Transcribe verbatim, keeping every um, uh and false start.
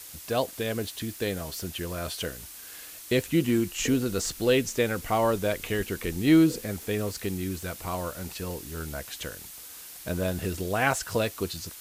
dealt damage to Thanos since your last turn. If you do, choose a displayed standard power that character can use, and Thanos can use that power until your next turn. And then his last click, which is